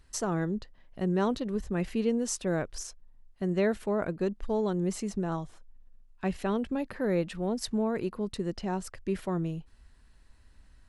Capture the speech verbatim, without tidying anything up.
armed, and mounted with my feet in the stirrups, and therefore a good pull on Missy's mouth, I found my courage once more equal to the task before me.